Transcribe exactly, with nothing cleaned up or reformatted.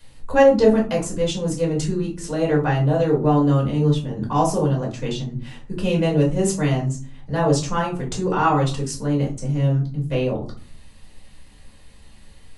Quite a different exhibition was given two weeks later by another well-known Englishman, also an electrician, who came in with his friends, and I was trying for two hours to explain it to him and failed.